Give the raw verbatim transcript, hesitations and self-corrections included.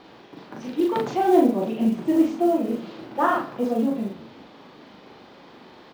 Because if you go tell anybody any silly stories, that is where you're going to